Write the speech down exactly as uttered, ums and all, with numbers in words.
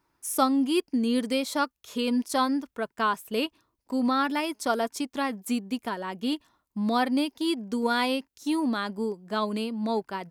सङ्गीत निर्देशक खेमचन्द प्रकाशले कुमारलाई चलचित्र जिद्दीका लागि मरने की दुआएँ क्यूँ मागूँ गाउने मौका दिए।